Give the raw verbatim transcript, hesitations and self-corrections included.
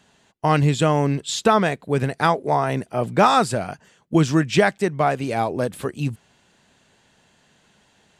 on his own stomach with an outline of Gaza was rejected by the outlet for evil.